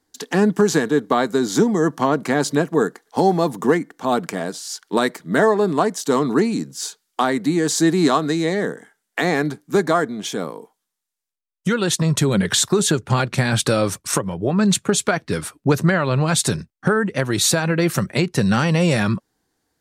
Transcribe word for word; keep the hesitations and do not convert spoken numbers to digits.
and presented by the Zoomer Podcast Network, home of great podcasts like Marilyn Lightstone Reads, Idea City on the Air, and The Garden Show. You're listening to an exclusive podcast of From a Woman's Perspective with Marilyn Weston, heard every Saturday from eight to nine a.m.